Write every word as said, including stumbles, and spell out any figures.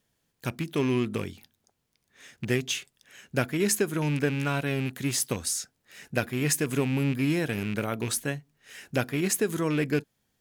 Capitolul doi. Deci, dacă este vreo îndemnare în Hristos, dacă este vreo mângâiere în dragoste, dacă este vreo legătură